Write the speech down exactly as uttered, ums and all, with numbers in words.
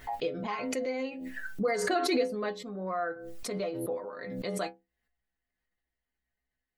impact today. Whereas coaching is much more today forward. It's like,